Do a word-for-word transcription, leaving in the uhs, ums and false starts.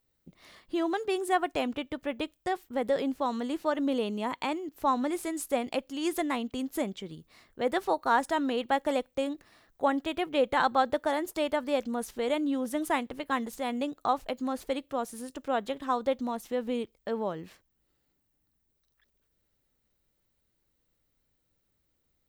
Human beings have attempted to predict the weather informally for millennia and formally since then, at least the nineteenth century. Weather forecasts are made by collecting quantitative data about the current state of the atmosphere and using scientific understanding of atmospheric processes to project how the atmosphere will evolve.